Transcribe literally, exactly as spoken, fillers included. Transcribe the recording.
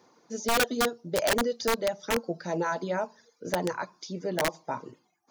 Serie beendete der Franko-Kanadier seine aktive Laufbahn.